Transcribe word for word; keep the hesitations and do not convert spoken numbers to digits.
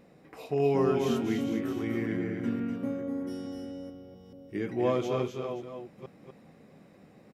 Pour sweetly clear, it was a